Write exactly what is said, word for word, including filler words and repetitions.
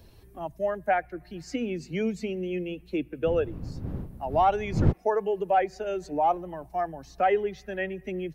uh, form factor P Cs using the unique capabilities. A lot of these are portable devices. A lot of them are far more stylish than anything you've